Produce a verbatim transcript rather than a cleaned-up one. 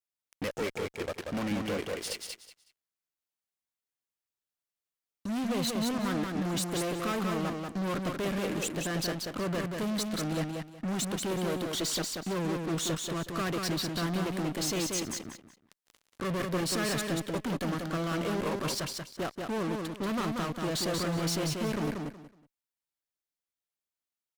Ne oikeutuvat monimuotoisiksi. Yves Nelman muistelee Kaivolla nuorta perheystävänsä Robert Tenströmiä muistokirjoituksessa joulukuussa tuhatkahdeksansataaneljäkymmentäseitsemän. Robert oli sairastunut opintomatkallaan Euroopassa ja kuollut lavantautia seuranneeseen hermoon.